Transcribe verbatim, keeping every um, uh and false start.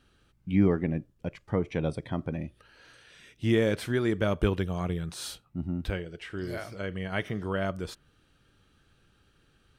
you are going to approach it as a company? Yeah, it's really about building audience, mm-hmm. to tell you the truth. Yeah. I mean, I can grab this